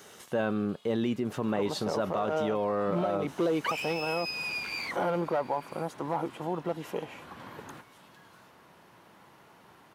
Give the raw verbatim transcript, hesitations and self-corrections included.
them elite informations about your... Mainly uh, bleak, I think, now. Uh, let me grab one, and that's the roach of all the bloody fish.